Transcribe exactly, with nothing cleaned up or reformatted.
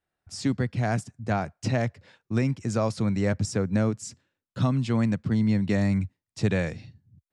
supercast dot tech. Link is also in the episode notes. Come join the premium gang today.